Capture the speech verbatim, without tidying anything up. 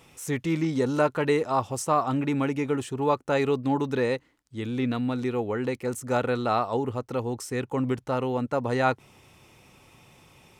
ಸಿಟಿಲಿ ಎಲ್ಲಾ ಕಡೆ ಆ ಹೊಸ ಅಂಗ್ಡಿ ಮಳಿಗೆಗಳು ಶುರುವಾಗ್ತಾ ಇರೋದ್ ನೋಡುದ್ರೆ ಎಲ್ಲಿ ನಮ್ಮಲ್ಲಿರೋ ಒಳ್ಳೆ ಕೆಲ್ಸ್ಗಾರ್ರೆಲ್ಲ ಅವ್ರ್ ಹತ್ರ ಹೋಗ್ ಸೇರ್ಕೊಂಡ್ಬಿಡ್ತಾರೋ ಅಂತ ಭಯ ಆಗ್ತಿದೆ.